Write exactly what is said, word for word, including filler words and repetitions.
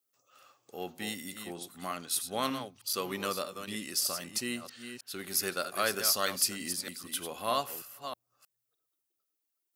or b equals minus one. So we know that b is sine t, so we can say that either sine t is equal to a half,